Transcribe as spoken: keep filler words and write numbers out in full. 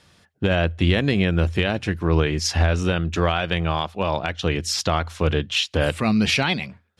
that the ending in the theatric release has them driving off. Well, actually, it's stock footage that from The Shining.